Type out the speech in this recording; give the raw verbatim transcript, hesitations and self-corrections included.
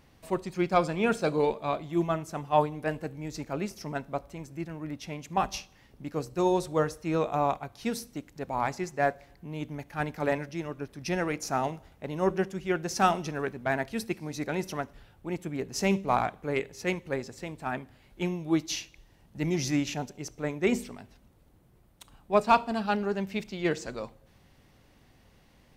forty-three thousand years ago, uh, humans somehow invented musical instruments, but things didn't really change much, because those were still uh, acoustic devices that need mechanical energy in order to generate sound. And in order to hear the sound generated by an acoustic musical instrument, we need to be at the same, pla play, same place at the same time in which the musician is playing the instrument. What happened one hundred fifty years ago?